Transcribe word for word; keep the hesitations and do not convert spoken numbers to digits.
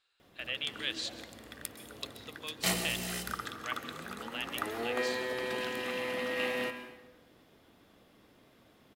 At any risk, look at the boat's head directly from the landing place.